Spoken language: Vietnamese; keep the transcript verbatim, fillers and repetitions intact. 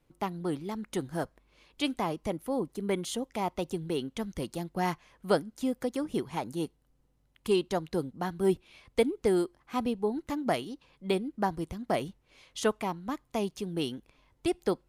tăng mười lăm trường hợp. Riêng tại thành phố Hồ Chí Minh, số ca tay chân miệng trong thời gian qua vẫn chưa có dấu hiệu hạ nhiệt. Khi trong tuần ba mươi, tính từ hai mươi tư tháng bảy đến ba mươi tháng bảy, số ca mắc tay chân miệng tiếp tục